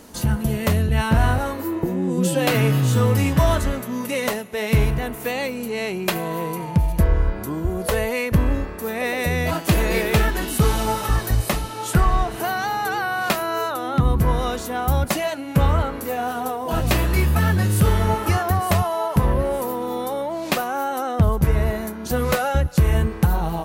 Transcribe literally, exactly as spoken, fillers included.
长夜凉无水，手里握着蝴蝶被单飞，不醉不归。我听你们的错，说好破晓前忘掉。我听你犯的错，拥抱变成了煎熬。